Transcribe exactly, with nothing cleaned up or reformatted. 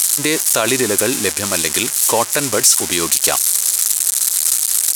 ഇതിൻ്റെ തളിരിലകൾ ലഭ്യമല്ലെങ്കിൽ cotton buds ഉപയോഗിക്കാം.